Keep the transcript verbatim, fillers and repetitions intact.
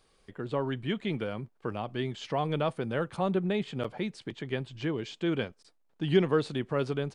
Lawmakers are rebuking them for not being strong enough in their condemnation of hate speech against Jewish students. The university president